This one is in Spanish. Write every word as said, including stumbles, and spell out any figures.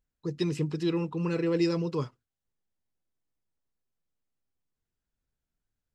cuestiones siempre tuvieron como una rivalidad mutua.